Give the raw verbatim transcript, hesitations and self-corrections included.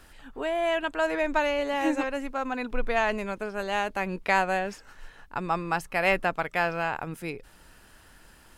Ué, un aplaudiment per elles, a veure si poden venir el proper any, i nosaltres allà tancades, amb, amb mascareta per casa, en fi.